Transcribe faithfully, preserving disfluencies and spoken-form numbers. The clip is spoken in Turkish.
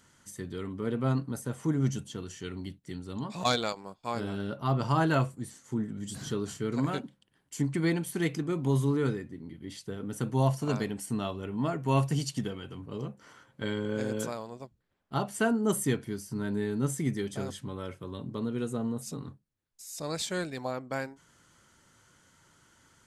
hissediyorum. Böyle ben mesela full vücut çalışıyorum gittiğim zaman. Hala mı? Ee, Hala. Abi hala full vücut çalışıyorum ben. Çünkü benim sürekli böyle bozuluyor dediğim gibi işte. Mesela bu hafta da Aynen. benim sınavlarım var. Bu hafta hiç gidemedim falan. Evet, Ee, anladım. Abi sen nasıl yapıyorsun? Hani nasıl gidiyor Ya, çalışmalar falan? Bana biraz s- anlatsana. sana şöyle diyeyim abi, ben